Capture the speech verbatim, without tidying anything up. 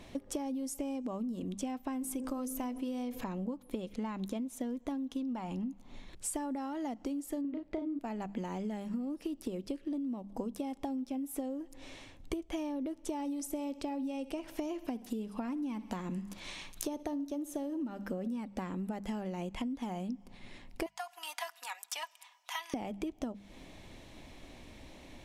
Đức cha Giuse bổ nhiệm cha Francisco Xavier Phạm Quốc Việt làm chánh xứ Tân Kim Bản. Sau đó là tuyên xưng đức tin và lặp lại lời hứa khi chịu chức linh mục của cha Tân chánh xứ. Tiếp theo, Đức cha Giuse trao dây các phép và chìa khóa nhà tạm. Cha Tân chánh xứ mở cửa nhà tạm và thờ lạy thánh thể. Kết thúc nghi thức nhậm chức, thánh lễ tiếp tục.